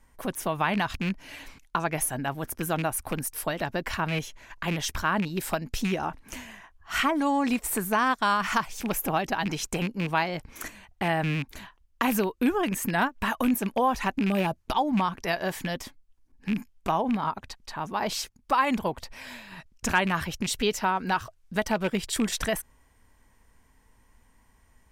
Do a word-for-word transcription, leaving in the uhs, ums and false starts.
kurz vor Weihnachten. Aber gestern, da wurde es besonders kunstvoll. Da bekam ich eine Sprani von Pia. Hallo, liebste Sarah. Ich musste heute an dich denken, weil... Ähm, also übrigens, ne, bei uns im Ort hat ein neuer Baumarkt eröffnet. Ein Baumarkt, da war ich beeindruckt. Drei Nachrichten später, nach Wetterbericht, Schulstress,